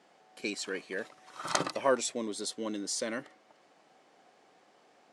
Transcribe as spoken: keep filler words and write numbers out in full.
case right here. The hardest one was this one in the center.